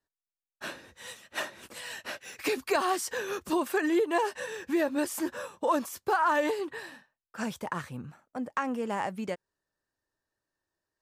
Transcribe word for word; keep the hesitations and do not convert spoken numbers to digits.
Gib Gas, Puffeline, wir müssen uns beeilen, keuchte Achim, und Angela erwiderte: